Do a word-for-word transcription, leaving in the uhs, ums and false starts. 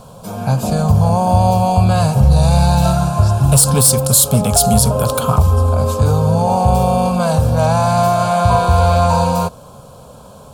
I feel home at last. Exclusive to Spindex Music dot com. I feel